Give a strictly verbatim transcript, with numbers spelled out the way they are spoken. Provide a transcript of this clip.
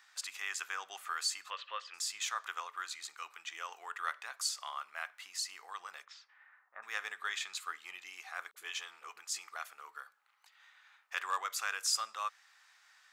S D K is available for C plus plus and C Sharp developers using OpenGL or DirectX on Mac, P C, or Linux. And we have integrations for Unity, Havoc Vision, OpenScene, Graph, and Ogre. Head to our website at sundog.